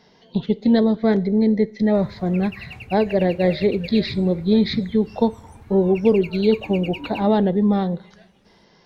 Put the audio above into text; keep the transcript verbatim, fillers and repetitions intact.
inshuti n'abavandimwe ndetse n'abafana bagaragaje ibyishimo byinshi by'uko uru rugo rugiye kunguka abana b'impanga